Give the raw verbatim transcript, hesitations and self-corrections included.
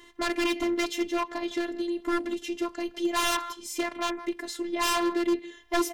Margherita invece gioca ai giardini pubblici, gioca ai pirati, si arrampica sugli alberi, è